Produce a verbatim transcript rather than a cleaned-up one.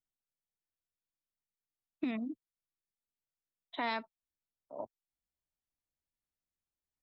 হুম। হ্যাঁ।